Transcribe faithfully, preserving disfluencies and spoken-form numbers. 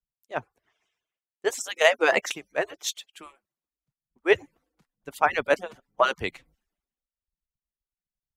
yeah, this is a game where I actually managed to win the final battle on a pig.